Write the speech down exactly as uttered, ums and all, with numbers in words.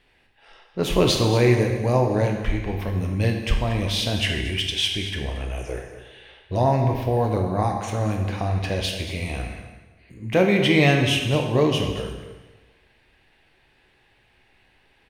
This was the way that well-read people from the mid-twentieth century used to speak to one another, long before the rock-throwing contest began. W G N's Milt Rosenberg